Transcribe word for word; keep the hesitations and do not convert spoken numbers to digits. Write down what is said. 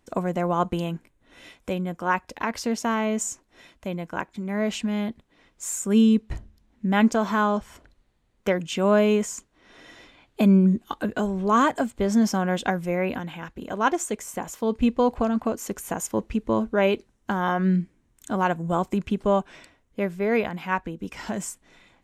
over their well-being. They neglect exercise, they neglect nourishment, sleep, mental health, their joys. And a lot of business owners are very unhappy. A lot of successful people, quote unquote, successful people, right? Um, a lot of wealthy people, they're very unhappy because